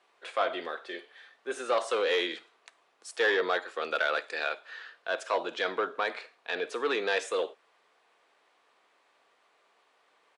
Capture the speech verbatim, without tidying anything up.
five D Mark two. This is also a stereo microphone that I like to have. Uh, it's called the Gembird mic, and it's a really nice little